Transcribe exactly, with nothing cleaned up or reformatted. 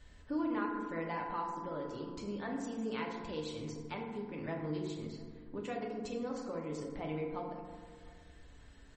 Who would not prefer that possibility to the unceasing agitations and frequent revolutions, which are the continual scourges of petty republic?